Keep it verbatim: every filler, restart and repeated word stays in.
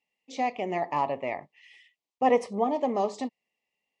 check and they're out of there. But it's one of the most important